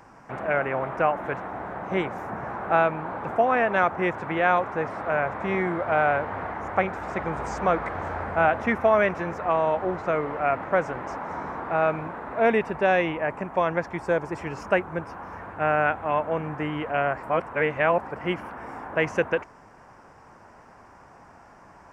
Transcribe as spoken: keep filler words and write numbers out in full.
Earlier on Dartford Heath. Um, the fire now appears to be out. There's a few uh, faint signals of smoke. Uh, two fire engines are also uh, present. Um, earlier today, uh, Kent Fire and Rescue Service issued a statement uh, on the uh, Dartford Heath. They said that